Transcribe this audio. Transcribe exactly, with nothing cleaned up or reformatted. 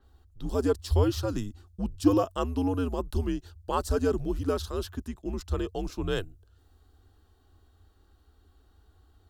দুহাজার ছয় সালে উজ্জ্বলা আন্দোলনের মাধ্যমে পাঁচ হাজার মহিলা সাংস্কৃতিক অনুষ্ঠানে অংশ নেন।